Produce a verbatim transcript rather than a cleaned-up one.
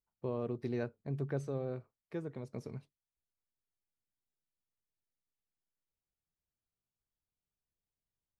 por utilidad. En tu caso, ¿qué es lo que más consumes?